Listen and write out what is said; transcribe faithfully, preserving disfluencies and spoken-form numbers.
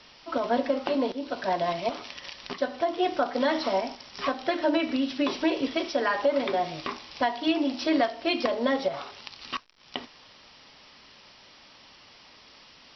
Cover करके नहीं पकाना है। जब तक ये पकना चाहे तब तक हमें बीच बीच में इसे चलाते रहना है ताकि ये नीचे लग के जल ना जाए।